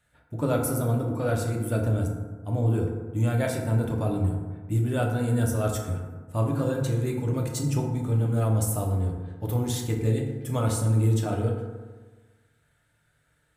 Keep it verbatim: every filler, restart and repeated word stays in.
Bu kadar kısa zamanda bu kadar şeyi düzeltemezdim. Ama oluyor. Dünya gerçekten de toparlanıyor. Birbiri adına yeni yasalar çıkıyor. Fabrikaların çevreyi korumak için çok büyük önlemler alması sağlanıyor. Otomobil şirketleri tüm araçlarını geri çağırıyor.